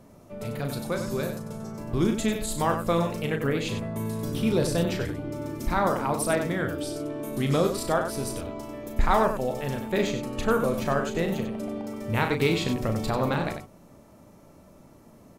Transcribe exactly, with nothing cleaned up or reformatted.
and comes equipped with Bluetooth smartphone integration, keyless entry, power outside mirrors, remote start system, powerful and efficient turbocharged engine, navigation from Telematic.